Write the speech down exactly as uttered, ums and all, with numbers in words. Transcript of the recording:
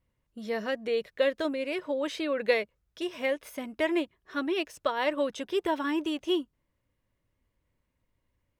यह देखकर तो मेरे होश ही उड़ गए कि हेल्थ सेंटर ने हमें एक्सपायर हो चुकी दवाएँ दी थीं।